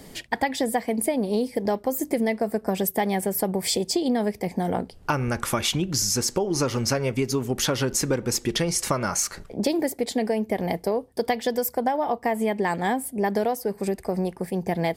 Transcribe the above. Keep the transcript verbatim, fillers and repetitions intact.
a także zachęcenie ich do pozytywnego wykorzystania zasobów sieci i nowych technologii. Anna Kwaśnik z Zespołu Zarządzania Wiedzą w obszarze cyberbezpieczeństwa NASK. Dzień Bezpiecznego Internetu to także doskonała okazja dla nas, dla dorosłych użytkowników internetu,